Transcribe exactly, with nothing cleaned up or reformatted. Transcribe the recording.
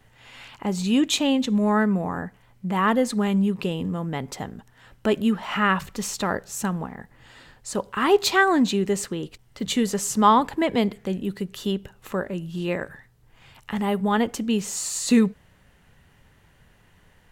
As you change more and more, that is when you gain momentum. But you have to start somewhere. So I challenge you this week to choose a small commitment that you could keep for a year. And I want it to be super